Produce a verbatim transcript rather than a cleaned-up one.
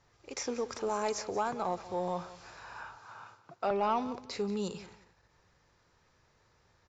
It looked like one of uh, alarm to me.